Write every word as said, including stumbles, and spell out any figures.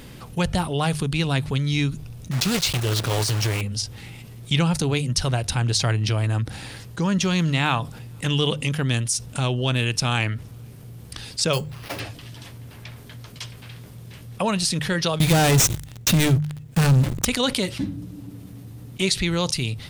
what that life would be like when you do achieve those goals and dreams. You don't have to wait until that time to start enjoying them. Go enjoy them now in little increments, uh, one at a time. So I want to just encourage all of you guys to um, take a look at eXp Realty.